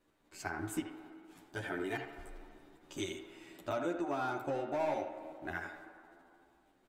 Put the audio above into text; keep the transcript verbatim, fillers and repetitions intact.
สามสิบแถวๆนี้นะโอเคต่อด้วยตัว global นะ